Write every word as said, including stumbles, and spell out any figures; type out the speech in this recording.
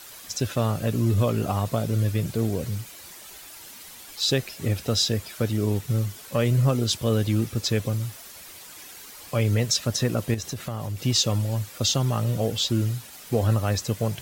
for at udholde arbejdet med vinterurten. Sæk efter sæk får de åbnet, og indholdet spreder de ud på tæpperne. Og imens fortæller bedstefar om de somre for så mange år siden, hvor han rejste rundt